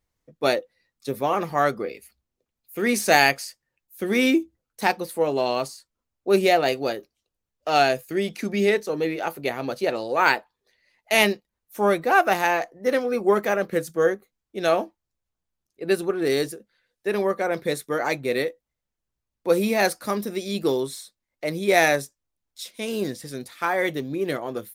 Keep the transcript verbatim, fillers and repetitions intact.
But Javon Hargrave, three sacks, three tackles for a loss. Well, he had like what, uh, three Q B hits, or maybe I forget how much. He had a lot. And for a guy that had didn't really work out in Pittsburgh, you know, it is what it is. Didn't work out in Pittsburgh. I get it. But he has come to the Eagles and he has changed his entire demeanor on the